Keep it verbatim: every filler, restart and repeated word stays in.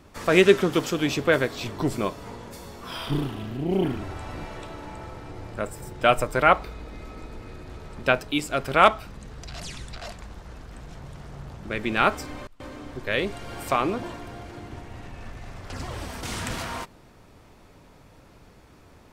A jeden krok do przodu i się pojawia jakieś gówno. That's, that's a trap. That is a trap. Maybe not. Okay, fun.